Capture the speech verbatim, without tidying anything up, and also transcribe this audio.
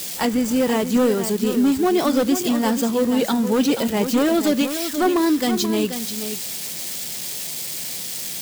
عزیزی رادیوی آزادی مهمان آزادی است این لحظه ها روی امواج رادیوی آزادی و من گنجینه